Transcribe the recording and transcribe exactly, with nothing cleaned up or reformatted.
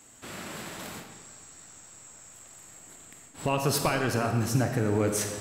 Lots of spiders out in this neck of the woods.